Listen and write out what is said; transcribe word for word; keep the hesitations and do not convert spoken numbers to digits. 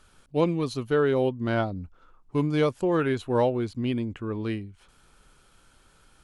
One was a very old man, whom the authorities were always meaning to relieve.